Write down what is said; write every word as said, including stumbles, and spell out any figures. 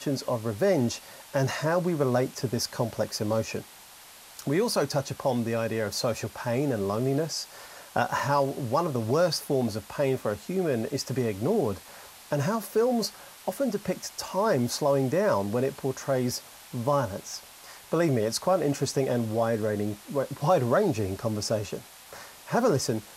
of revenge and how we relate to this complex emotion. We also touch upon the idea of social pain and loneliness, uh, how one of the worst forms of pain for a human is to be ignored, and how films often depict time slowing down when it portrays violence. Believe me, it's quite an interesting and wide-ranging, wide-ranging conversation. Have a listen